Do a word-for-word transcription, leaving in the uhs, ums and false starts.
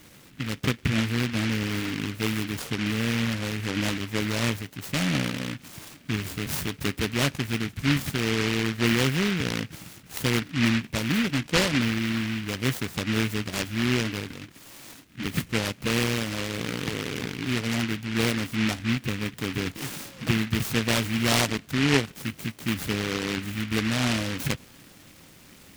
il va peut-être plonger dans les veillées des seigneurs, le journal des voyages et tout ça. Euh, et c'est, c'est peut-être là que j'ai le plus euh, voyagé. Euh, je ne savais même pas lire encore, mais il y avait ces fameuses gravures de, de, d'explorateurs euh, hurlant de douleur dans une marmite avec euh, de, des, des sauvages villards autour qui, qui, qui se, visiblement... Euh,